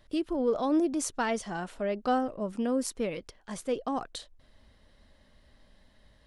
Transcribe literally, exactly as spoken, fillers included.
People will only despise her for a girl of no spirit, as they ought.